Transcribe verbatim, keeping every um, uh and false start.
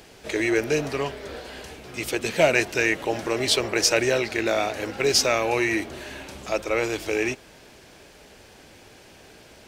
que viven dentro y festejar este compromiso empresarial que la empresa hoy, a través de Federico,